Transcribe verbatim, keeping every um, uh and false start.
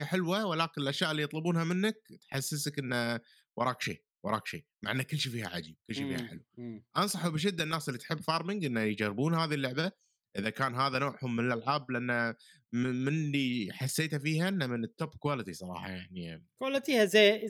حلوه ولكن الاشياء اللي يطلبونها منك تحسسك ان وراك شيء وراك شيء مع ان كل شيء فيها عجيب كل شيء فيها حلو. مم. انصح بشده الناس اللي تحب فارمنج انه يجربون هذه اللعبه اذا كان هذا نوعهم من الالعاب لان من اللي حسيته فيها انه من التوب كواليتي صراحه يعني كواليتيها زي